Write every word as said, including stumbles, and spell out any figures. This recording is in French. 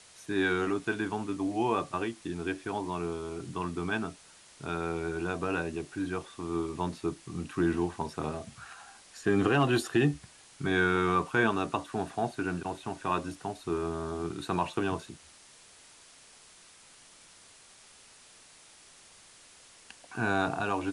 C'est, heu, l'hôtel des Ventes de Drouot à Paris qui est une référence dans le dans le domaine. Heu, là-bas, là, il y a plusieurs se ventes se tous les jours, enfin ça c'est une vraie industrie, mais heu, après il y en a partout en France et j'aime bien aussi en faire à distance, heu, ça marche très bien aussi. Heu, alors j'ai